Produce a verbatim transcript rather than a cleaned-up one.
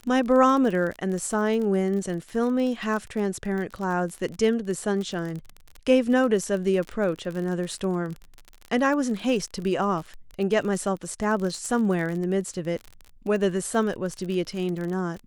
My barometer and the sighing winds and filmy, half-transparent clouds that dimmed the sunshine gave notice of the approach of another storm, and I was in haste to be off and get myself established somewhere in the midst of it, whether the summit was to be attained or not.